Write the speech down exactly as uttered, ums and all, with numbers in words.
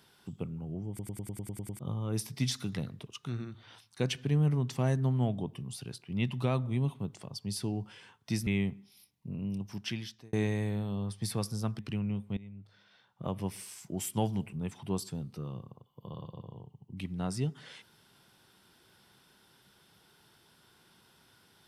супер много в, в, в, в, в, в естетическа гледна точка. Mm-hmm. Така че, примерно, това е едно много готино средство. И ние тогава го имахме това. В смисъл, ти знаеш, в училище, в смисъл, аз не знам, примерно имахме един а, в основното, не в художествената а, гимназия.